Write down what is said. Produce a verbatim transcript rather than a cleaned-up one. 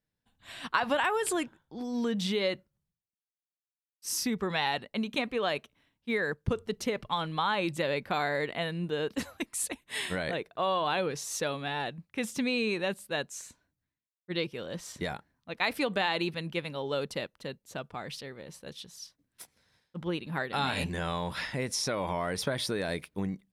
I, but I was like legit super mad. And you can't be like, here, put the tip on my debit card. And the like, right. like oh, I was so mad. Because to me, that's that's ridiculous. Yeah. Like, I feel bad even giving a low tip to subpar service. That's just a bleeding heart in me. I know. It's so hard, especially like when